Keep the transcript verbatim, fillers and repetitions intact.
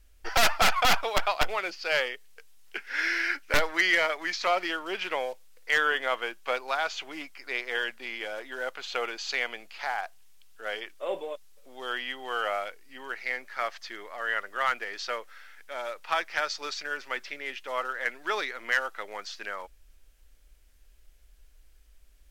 Well, I want to say that we uh, we saw the original airing of it, but last week they aired the uh, your episode of Sam and Cat, right? Oh boy, where you were uh, you were handcuffed to Ariana Grande. So, uh, podcast listeners, my teenage daughter, and really America wants to know.